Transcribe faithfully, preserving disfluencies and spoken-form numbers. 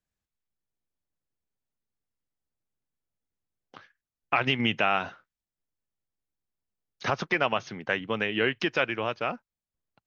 아닙니다. 다섯 개 남았습니다. 이번에 열 개짜리로 하자.